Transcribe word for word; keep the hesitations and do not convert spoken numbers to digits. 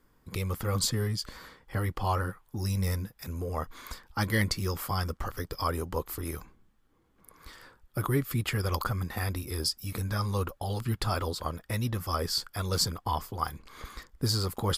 Game of Thrones series, Harry Potter, Lean In, and more. I guarantee you'll find the perfect audiobook for you. A great feature that'll come in handy is you can download all of your titles on any device and listen offline. This is of course